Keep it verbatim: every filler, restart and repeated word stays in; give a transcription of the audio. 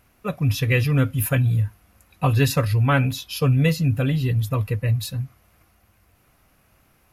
Aconsegueix una epifania: els éssers humans són més intel·ligents del que pensen.